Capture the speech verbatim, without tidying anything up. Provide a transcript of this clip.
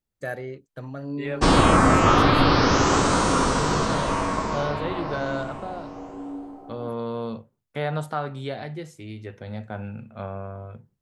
cari temen. Iya. Uh, saya juga apa uh, kayak nostalgia aja sih jatuhnya kan. Uh,